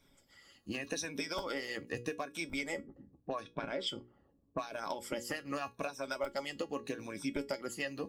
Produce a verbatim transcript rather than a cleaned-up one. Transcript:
Y en este sentido, eh, este parking viene pues para eso, para ofrecer nuevas plazas de aparcamiento, porque el municipio está creciendo